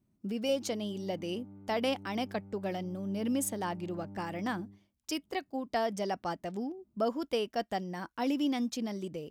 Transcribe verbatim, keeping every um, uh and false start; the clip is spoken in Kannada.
ವಿವೇಚನೆಯಿಲ್ಲದೆ ತಡೆ ಅಣೆಕಟ್ಟುಗಳನ್ನು ನಿರ್ಮಿಸಲಾಗಿರುವ ಕಾರಣ ಚಿತ್ರಕೂಟ ಜಲಪಾತವು ಬಹುತೇಕ ತನ್ನ ಅಳಿವಿನಂಚಿನಲ್ಲಿದೆ.